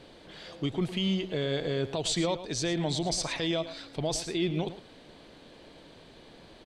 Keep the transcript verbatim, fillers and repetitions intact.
ويكون في توصيات ازاي المنظومه الصحيه في مصر ايه